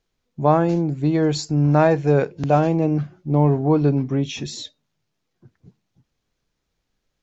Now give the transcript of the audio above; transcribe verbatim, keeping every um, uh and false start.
Wine wears neither linen nor woolen breeches.